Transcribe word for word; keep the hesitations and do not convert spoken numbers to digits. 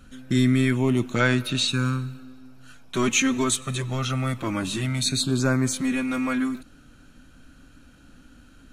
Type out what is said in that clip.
ими волю каетеся. Точию, Господи Боже мой, помози ми, со слезами смиренно молю.